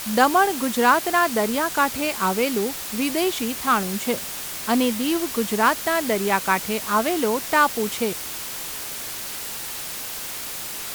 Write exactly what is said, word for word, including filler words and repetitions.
દમણ ગુજરાતના દરિયાકાંઠે આવેલું વિદેશી થાણું છે અને દીવ ગુજરાતના દરિયાકાંઠે આવેલો ટાપુ છે.